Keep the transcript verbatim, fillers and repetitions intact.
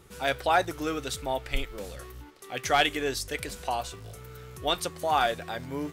I applied the glue with a small paint roller. I tried to get it as thick as possible. Once applied, I moved